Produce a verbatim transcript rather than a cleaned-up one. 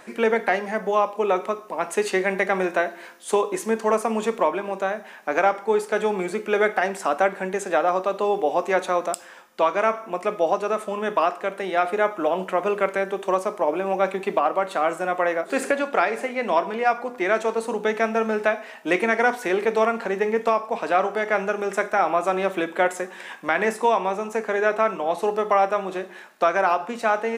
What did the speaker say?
Playback time है वो आपको लगभग पाँच से छः घंटे का मिलता है। सो इसमें थोड़ा सा मुझे प्रॉब्लम होता है। अगर आपको इसका जो म्यूज़िक प्लेबैक टाइम सात आठ घंटे से ज़्यादा होता तो वो बहुत ही अच्छा होता। तो अगर आप मतलब बहुत ज़्यादा फ़ोन में बात करते हैं या फिर आप लॉन्ग ट्रैवल करते हैं तो थोड़ा सा प्रॉब्लम होगा, क्योंकि बार बार चार्ज देना पड़ेगा। तो इसका जो प्राइस है ये नॉर्मली आपको तेरह चौदह सौ रुपये के अंदर मिलता है, लेकिन अगर आप सेल के दौरान खरीदेंगे तो आपको हज़ार रुपये के अंदर मिल सकता है अमेजन या फ्लिपकार्ट से। मैंने इसको अमेजन से खरीदा था, नौ सौ रुपये पड़ा था मुझे। तो अगर आप भी चाहते हैं